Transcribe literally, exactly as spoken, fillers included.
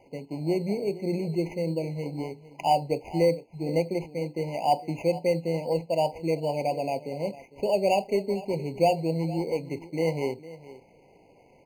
क्योंकि ये भी एक रिलीजियस सिंबल है। ये आप जब स्लेब जो नेकलेस पहनते हैं, आप टी शर्ट पहनते हैं, उस पर आप स्लेब वगैरह बनाते हैं, तो अगर आप कहते हैं कि हिजाब जो है ये एक डिस्प्ले है